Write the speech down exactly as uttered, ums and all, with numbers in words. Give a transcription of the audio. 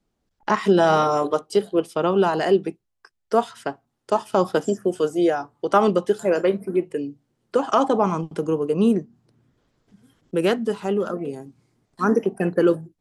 احلى بطيخ بالفراولة على قلبك. تحفة. تحفة وخفيف وفظيع، وطعم البطيخ هيبقى باين فيه جدا. تح اه طبعا عن تجربة، جميل. بجد حلو قوي يعني. عندك الكنتالوب.